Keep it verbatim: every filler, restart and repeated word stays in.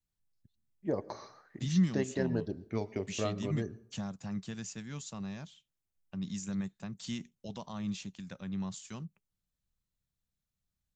Yok. Hiç Bilmiyor denk musun onu? gelmedim. Yok Bir yok, şey diyeyim mi? Brangole. Kertenkele seviyorsan eğer hani izlemekten ki o da aynı şekilde animasyon.